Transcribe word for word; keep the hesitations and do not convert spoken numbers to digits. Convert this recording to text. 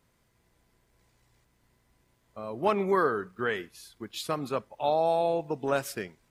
Uh, one word, grace, which sums up all the blessing